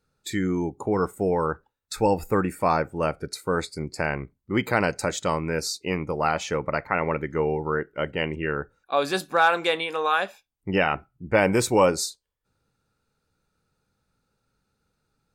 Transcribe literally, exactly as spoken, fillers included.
to quarter four, twelve thirty-five left. It's first and ten. We kind of touched on this in the last show, but I kind of wanted to go over it again here. Oh, is this Bradham getting eaten alive? Yeah. Ben, this was...